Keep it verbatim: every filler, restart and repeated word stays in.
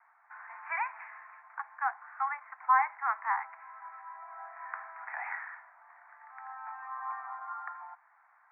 Okay? I've got all these supplies to unpack. Okay.